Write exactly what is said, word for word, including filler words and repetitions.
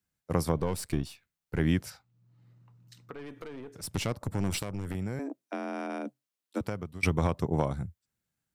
Розвадовський, привіт. Привіт-привіт. З початку повномасштабної війни е, до тебе дуже багато уваги.